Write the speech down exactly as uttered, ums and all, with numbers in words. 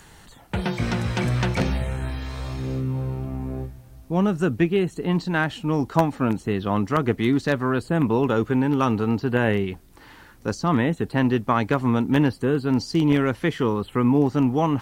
One of the biggest international conferences on drug abuse ever assembled opened in London today. The summit, attended by government ministers and senior officials from more than one